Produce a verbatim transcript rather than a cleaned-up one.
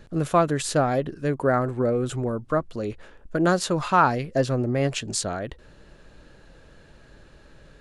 On the father's side, the ground rose more abruptly, but not so high as on the mansion side.